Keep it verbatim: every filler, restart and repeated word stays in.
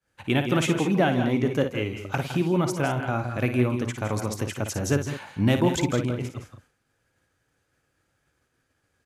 Jinak to naše povídání najdete i v archivu na stránkách region tečka rozhlas tečka cé zet nebo případně i v